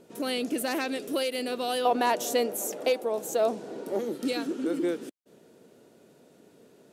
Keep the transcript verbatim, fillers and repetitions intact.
Playing because I haven't played in a volleyball match since April, so yeah. That's good.